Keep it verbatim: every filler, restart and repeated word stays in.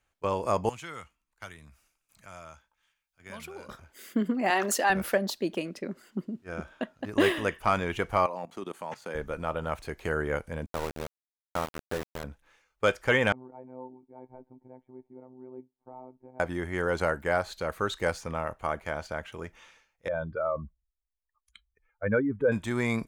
Well, uh, bonjour, Karine. Uh, again, Bonjour. uh, Yeah, I'm s- I'm uh, French speaking too. yeah, like like Panu, je parle un peu de français, but not enough to carry a, an intelligent conversation. But Karine, I know I've had some connection with you, and I'm really proud to have you here as our guest, our first guest in our podcast, actually. And um, I know you've been doing